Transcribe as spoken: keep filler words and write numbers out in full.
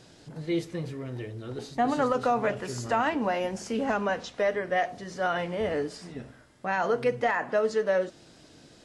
These things were in there. No, this is, I'm going to look over at the Steinway and see how much better that design is. Yeah. Wow, look at that. Those are those